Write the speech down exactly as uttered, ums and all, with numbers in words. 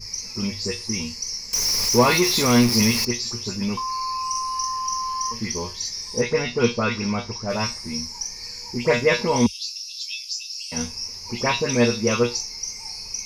του νηψευτή. Ο Άγιος Ιωάννης γεννήθηκε στην Κωνσταντινούπολη. Έκανε το επάγγελμα του χαράκτη. Η καρδιά του όμως και κάθε μέρα διάβασε